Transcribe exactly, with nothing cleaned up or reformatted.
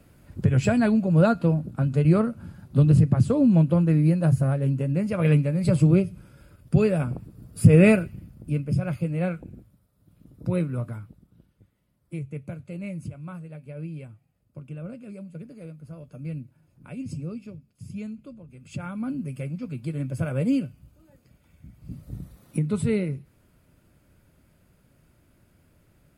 Pero ya en algún comodato anterior, donde se pasó un montón de viviendas a la Intendencia, para que la Intendencia a su vez pueda ceder y empezar a generar pueblo acá, este, pertenencia más de la que había, porque la verdad que había mucha gente que había empezado también a irse, y hoy yo siento, porque llaman, de que hay muchos que quieren empezar a venir. Y entonces